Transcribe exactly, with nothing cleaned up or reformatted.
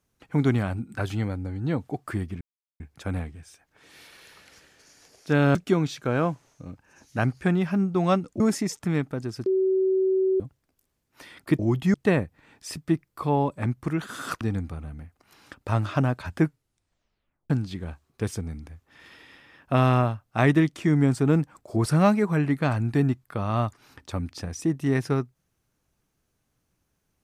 형돈이 나중에 만나면요 꼭 그 얘기를 전해야겠어요. 자, 박기영 씨가요. 어, 남편이 한동안 오디오 시스템에 빠져서 그 오디오 때 스피커 앰프를 하나 대는 바람에 방 하나 가득 편지가 됐었는데 아, 아이들 키우면서는 고상하게 관리가 안 되니까 점차 씨디에서